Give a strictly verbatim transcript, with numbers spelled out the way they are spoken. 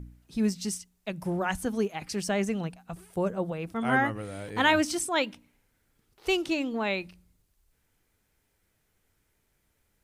he was just aggressively exercising like a foot away from her. I remember that. Yeah. And I was just like thinking like,